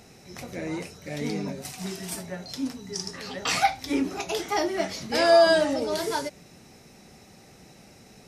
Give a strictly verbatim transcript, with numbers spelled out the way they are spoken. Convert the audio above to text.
Kayak kayak Kim.